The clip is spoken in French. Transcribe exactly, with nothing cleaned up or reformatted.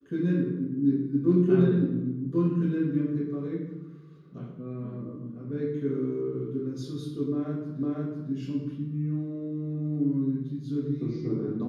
Quenelles, des des bonnes Ah quenelles, ouais. une bonne quenelle bien préparée, Ouais, ouais. heu, avec, heu, de la sauce tomate, des champignons, heu, des petites Sauce, heu, olives.